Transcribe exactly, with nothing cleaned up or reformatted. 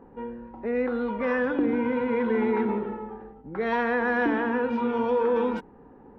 الجميل الجازوس